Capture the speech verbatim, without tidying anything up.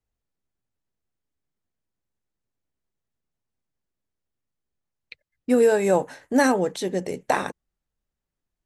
有有有，那我这个得大。